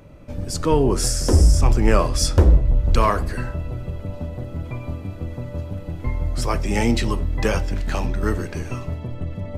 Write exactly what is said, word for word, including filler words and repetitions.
His goal was something else, darker. It was like the angel of death had come to Riverdale.